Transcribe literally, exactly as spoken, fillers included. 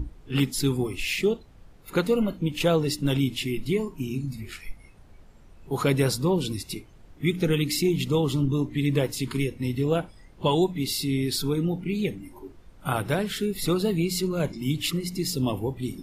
лицевой счет, в котором отмечалось наличие дел и их движение. Уходя с должности, Виктор Алексеевич должен был передать секретные дела по описи своему преемнику, а дальше все зависело от личности самого преемника.